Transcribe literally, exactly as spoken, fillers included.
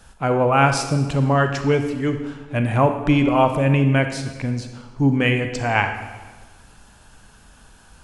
I will ask them to march with you and help beat off any Mexicans who may attack.